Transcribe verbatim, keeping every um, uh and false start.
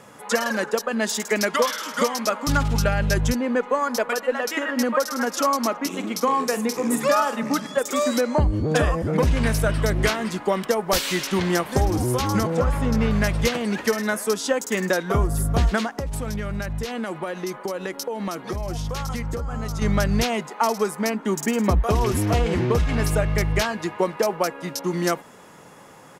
Jana jaba na shika na go gomba kuna kulala juni mebonda badala tiri ni mbotu na choma biti kigonga niko mistari buta bitu memo eh mboki na saka ganji kwa mta wakitumia force no force ni na gain kiona so shake and loss na ma ex waliona tena walikuwa like oh my gosh kitoba na jimanage I was meant to be my boss hey mboki na saka ganji kwa mta wakitumia